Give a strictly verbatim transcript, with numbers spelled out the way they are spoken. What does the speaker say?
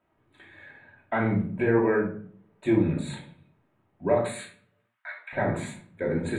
And there were dunes, rocks and plants that insisted